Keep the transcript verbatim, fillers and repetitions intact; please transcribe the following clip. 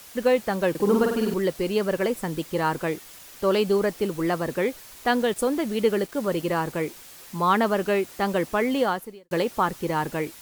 அவர்கள் தங்கள் குடும்பத்தில் உள்ள பெரியவர்களை சந்திக்கிறார்கள். தொலைதூரத்தில் உள்ளவர்கள் தங்கள் சொந்த வீடுகளுக்கு வருகிறார்கள். மாணவர்கள் தங்கள் பள்ளி ஆசிரியர்களை பார்க்கிறார்கள்.